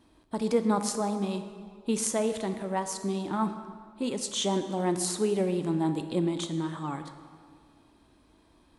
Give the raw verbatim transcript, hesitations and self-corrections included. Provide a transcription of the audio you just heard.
But he did not slay me. He saved and caressed me. Ah, he is gentler and sweeter even than the image in my heart.